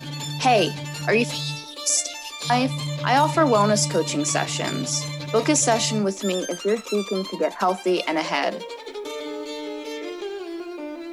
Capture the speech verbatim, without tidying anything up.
Hey, are you life? I offer wellness coaching sessions. Book a session with me if you're seeking to get healthy and ahead.